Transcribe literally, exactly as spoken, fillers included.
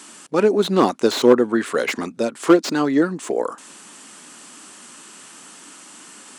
But it was not this sort of refreshment that Fritz now yearned for.